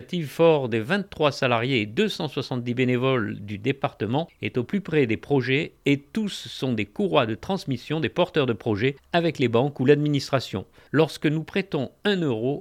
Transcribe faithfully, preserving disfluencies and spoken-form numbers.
Fort des vingt-trois salariés et deux cent soixante-dix bénévoles du département est au plus près des projets et tous sont des courroies de transmission des porteurs de projets avec les banques ou l'administration. Lorsque nous prêtons un euro,